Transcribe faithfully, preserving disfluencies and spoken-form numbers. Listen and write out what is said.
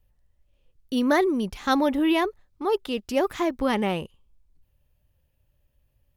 ইমান মিঠা মধুৰিআম মই কেতিয়াও খাই পোৱা নাই।